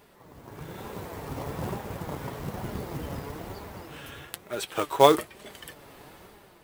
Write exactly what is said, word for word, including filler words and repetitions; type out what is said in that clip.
As per quote,